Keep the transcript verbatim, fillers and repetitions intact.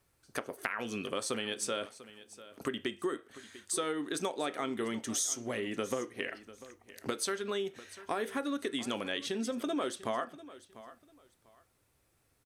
a couple of thousand of us. I mean, it's a pretty big group. So it's not like I'm going to sway the vote here. But certainly, I've had a look at these nominations, and for the most part,